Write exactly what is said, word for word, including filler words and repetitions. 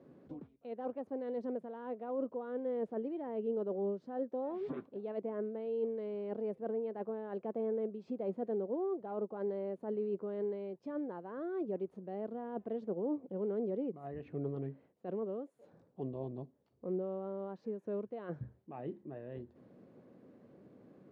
Eta aurkezpenean esan bezala, gaurkoan zaldibira egingo dugu salto, hilabetean behin herri ezberdinetako alkateen bisita izaten dugu, gaurkoan zaldibikoen txanda da, Joritz Beherra prest dugu, egun hon, Joritz? Bai, egun hon danoi. Zer moduz? Ondo, ondo. Ondo hasi duzu urtea? Bai, bai, bai.